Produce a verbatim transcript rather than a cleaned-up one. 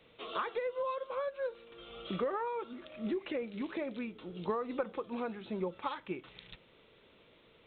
I gave you all them hundreds. Girl, you can't, you can't be, girl, you better put them hundreds in your pocket.